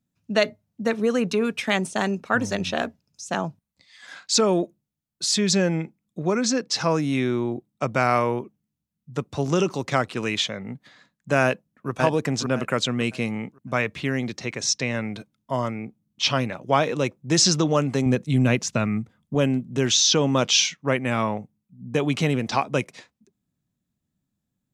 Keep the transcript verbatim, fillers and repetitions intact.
that that really do transcend partisanship. So, so Susan, what does it tell you about the political calculation that Republicans and Democrats are making by appearing to take a stand on China? Why, like, this is the one thing that unites them when there's so much right now that we can't even talk, like,